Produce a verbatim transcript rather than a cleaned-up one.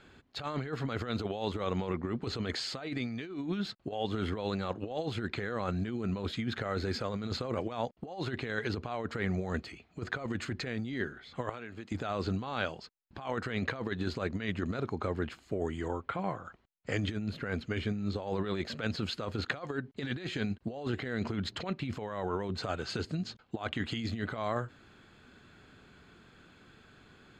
Tom here from my friends at Walser Automotive Group with some exciting news. Walser is rolling out Walser Care on new and most used cars they sell in Minnesota. Well, Walser Care is a powertrain warranty with coverage for ten years or one hundred fifty thousand miles. Powertrain coverage is like major medical coverage for your car. Engines, transmissions, all the really expensive stuff is covered. In addition, Walser Care includes twenty-four hour roadside assistance. Lock your keys in your car.